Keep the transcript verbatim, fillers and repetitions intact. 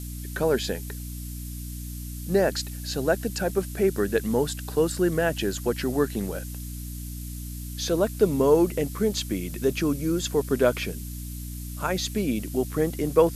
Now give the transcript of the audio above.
Color sync. Next, select the type of paper that most closely matches what you're working with. Select the mode and print speed that you'll use for production. High speed will print in both